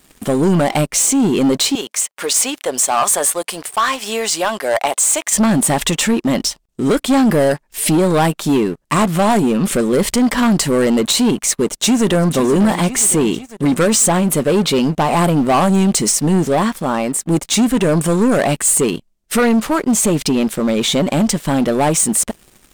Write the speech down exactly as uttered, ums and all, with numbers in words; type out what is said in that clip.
The Luma X C in the cheeks perceived themselves as looking five years younger at six months after treatment. Look younger, feel like you. Add volume for lift and contour in the cheeks with Juvederm Voluma X C. Reverse signs of aging by adding volume to smooth laugh lines with Juvederm Volure X C. For important safety information and to find a licensed